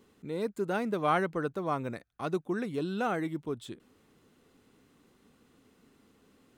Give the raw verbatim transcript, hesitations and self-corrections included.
நேத்து தான் இந்த வாழைப்பழத்த வாங்குனேன், அதுக்குள்ள எல்லாம் அழுகிப் போச்சு.